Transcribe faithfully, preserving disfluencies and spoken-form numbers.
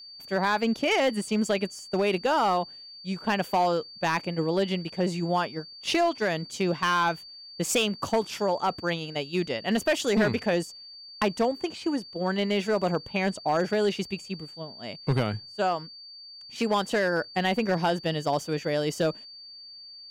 after having kids, it seems like it's the way to go. You kind of fall back into religion because you want your children to have the same cultural upbringing that you did. And especially her, hmm. because I don't think she was born in Israel, but her parents are Israeli. She speaks Hebrew fluently. Okay. So she wants her, and I think her husband is also Israeli. So